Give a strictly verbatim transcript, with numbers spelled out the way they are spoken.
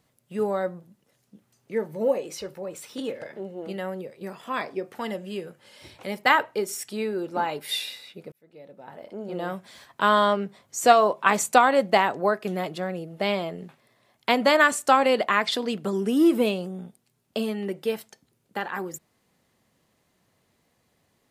your your voice, your voice here, mm-hmm. you know, and your your heart, your point of view. And if that is skewed, like, shh, you can forget about it, mm-hmm. you know? Um, so I started that work in that journey then. And then I started actually believing in the gift that I was